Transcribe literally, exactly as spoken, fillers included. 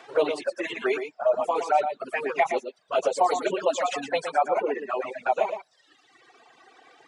really to any degree. Uh, my father's side of the family was Catholic, but as far as biblical instruction and things about God, I really didn't know anything about that.